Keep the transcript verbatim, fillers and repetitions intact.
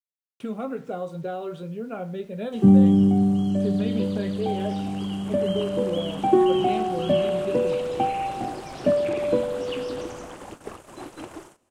two hundred thousand dollars and you're not making anything, it made me think, hey, I, I can go to a, a gambler and maybe get this